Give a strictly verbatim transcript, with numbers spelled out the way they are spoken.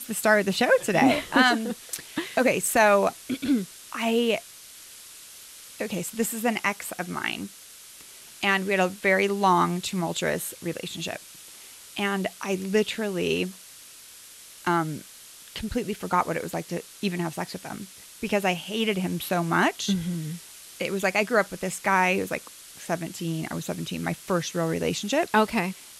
the star of the show today. Um, okay, so I, okay, so this is an ex of mine, and we had a very long, tumultuous relationship, and I literally um, completely forgot what it was like to even have sex with him because I hated him so much. Mm-hmm. It was like I grew up with this guy who was like seventeen. I was seventeen, my first real relationship. Okay.